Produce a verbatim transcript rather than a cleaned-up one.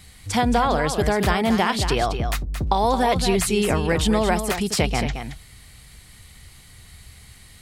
ten dollars with our Dine and Dash deal. All that juicy, original recipe chicken.